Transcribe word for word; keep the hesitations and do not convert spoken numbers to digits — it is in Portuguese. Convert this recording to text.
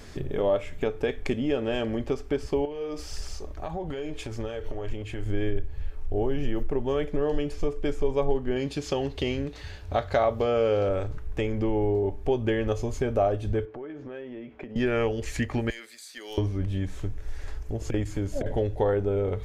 Eu acho que até cria, né, muitas pessoas arrogantes, né, como a gente vê hoje. E o problema é que normalmente essas pessoas arrogantes são quem acaba tendo poder na sociedade depois, né, e aí cria um ciclo meio vicioso disso. Não sei se você é. concorda